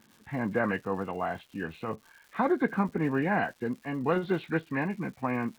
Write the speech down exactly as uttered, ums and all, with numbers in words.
pandemic over the last year. So how did the company react? And, and was this risk management plan